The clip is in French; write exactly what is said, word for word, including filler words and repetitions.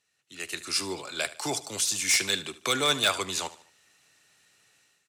Il y a quelques jours, la Cour constitutionnelle de Pologne a remis en